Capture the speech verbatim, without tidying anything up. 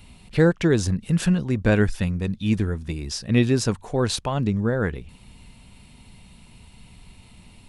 Character is an infinitely better thing than either of these, and it is of corresponding rarity.